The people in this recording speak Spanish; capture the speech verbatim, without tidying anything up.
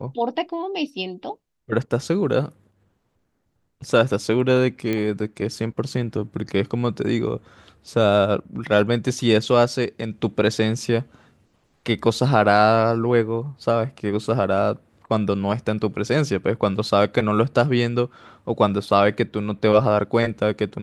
importa cómo me siento. Pero ¿estás segura? O sea, ¿estás segura de que, de que es cien por ciento? Porque es como te digo, o sea, realmente si eso hace en tu presencia, ¿qué cosas hará luego? ¿Sabes? ¿Qué cosas hará cuando no está en tu presencia? Pues cuando sabe que no lo estás viendo o cuando sabe que tú no te vas a dar cuenta, que tú